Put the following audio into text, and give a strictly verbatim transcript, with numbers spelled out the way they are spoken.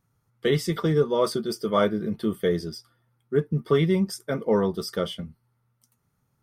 Basically, the lawsuit is divided in two phases: written pleadings and oral discussion.